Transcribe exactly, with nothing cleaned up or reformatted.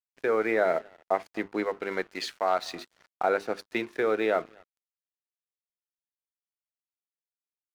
θεωρία αυτή που είπα πριν με τις φάσεις, αλλά σε αυτήν την θεωρία